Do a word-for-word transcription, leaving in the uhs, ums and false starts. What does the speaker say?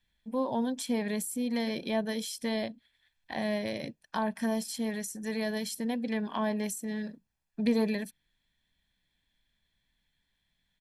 Bu onun çevresiyle ya da işte e, arkadaş çevresidir ya da işte ne bileyim ailesinin bireyleri